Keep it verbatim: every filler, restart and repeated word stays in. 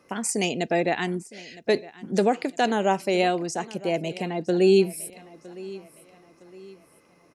fascinating about it. And but the work of Donna Raphael was academic, and I believe